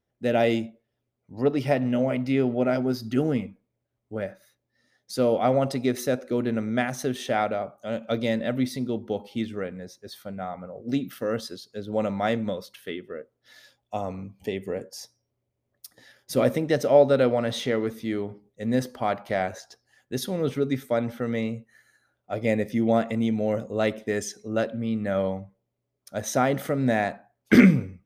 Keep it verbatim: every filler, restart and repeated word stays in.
that I really had no idea what I was doing with. So I want to give Seth Godin a massive shout out. Uh, again, every single book he's written is, is phenomenal. Leap First is, is one of my most favorite um, favorites. So I think that's all that I want to share with you in this podcast. This one was really fun for me. Again, if you want any more like this, let me know. Aside from that,